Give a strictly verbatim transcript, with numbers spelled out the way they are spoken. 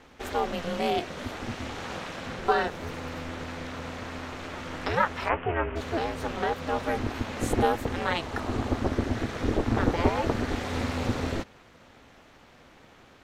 told me lit. But I'm not packing, I'm just putting some leftover stuff in like my bag.